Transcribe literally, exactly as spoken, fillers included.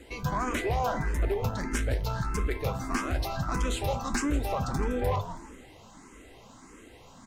Blah, blah. I don't expect the bigger fight. I just want the truth. I don't know what